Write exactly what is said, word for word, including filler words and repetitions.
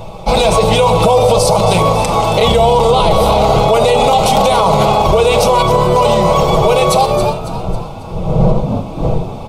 If you don't go for something in your own life, when they knock you down, when they try to